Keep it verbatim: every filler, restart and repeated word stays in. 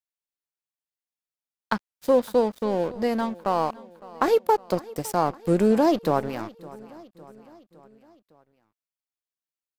あ、そうそうそう。で、なんか iPad ってさ、ブルーライトあるやん。